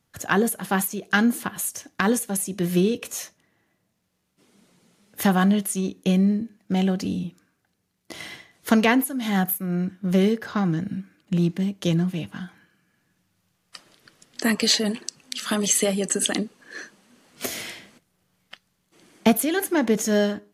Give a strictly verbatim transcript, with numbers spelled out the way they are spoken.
Alles, was sie anfasst, alles, was sie bewegt, verwandelt sie in Melodie. Von ganzem Herzen willkommen, liebe Genoveva. Dankeschön. Ich freue mich sehr, hier zu sein. Erzähl uns mal bitte,